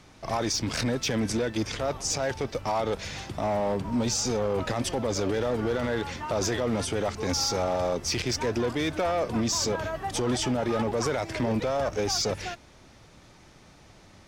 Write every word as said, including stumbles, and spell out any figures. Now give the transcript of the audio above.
არის მხნეთ, შემიძლია გითხრათ, საერთოდ არ ის განწყობაზე ვერანაირ ზეგავლენას ვერ ახდენს ციხის კედლები და მის ბრძოლის უნარიანობაზე, რა თქმა უნდა, ეს